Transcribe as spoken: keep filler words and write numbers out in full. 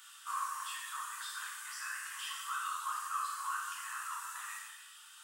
What you don't expect is that it can shoot by the lighthouse on a candle.